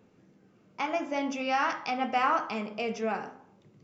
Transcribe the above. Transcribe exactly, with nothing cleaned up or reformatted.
Alexandria Anabelle and Edra